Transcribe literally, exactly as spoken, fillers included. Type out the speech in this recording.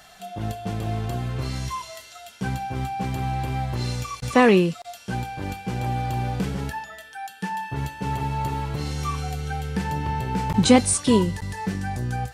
Ferry. Jet ski.